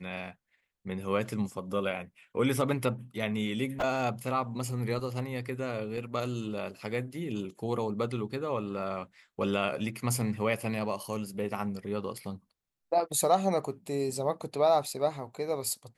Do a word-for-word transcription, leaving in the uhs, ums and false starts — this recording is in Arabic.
من هواياتي المفضلة يعني. قول لي، طب انت ب- يعني ليك بقى بتلعب مثلا رياضة تانية كده غير بقى ال- الحاجات دي، الكورة والبادل وكده، ولا ولا ليك مثلا هواية تانية بقى خالص بعيد عن الرياضة اصلا؟ لا بصراحة أنا كنت زمان كنت بلعب سباحة وكده، بس